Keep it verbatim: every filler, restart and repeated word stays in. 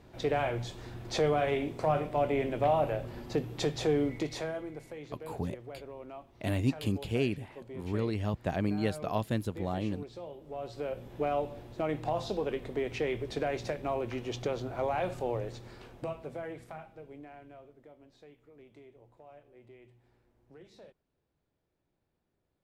it out to a private body in Nevada to, to, to determine the feasibility of whether or not. And I think Kincaid really helped that. I mean, now, yes, the offensive the line. The result was that, well, it's not impossible that it could be achieved, but today's technology just doesn't allow for it. But the very fact that we now know that the government secretly did or quietly did research.